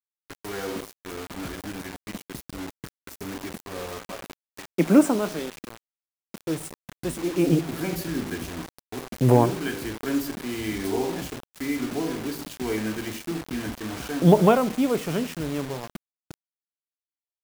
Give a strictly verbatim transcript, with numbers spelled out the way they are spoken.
И плюс она женщина. То есть, то есть, и, и, и... Українці люблять жінку. Бо. Люблять, і в принципі, головне, щоб цієї любові вистачило і на Верещук, і на Тимошенко. Мэром Киева еще женщины не было.